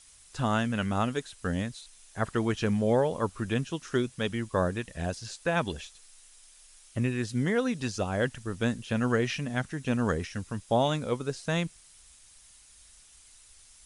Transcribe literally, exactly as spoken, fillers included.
time, and amount of experience, after which a moral or prudential truth may be regarded as established. And it is merely desired to prevent generation after generation from falling over the same